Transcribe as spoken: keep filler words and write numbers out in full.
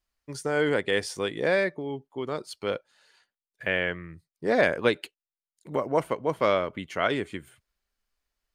things now, I guess, like, yeah, go go nuts. But um, yeah, like, wo worth a worth a wee try if you've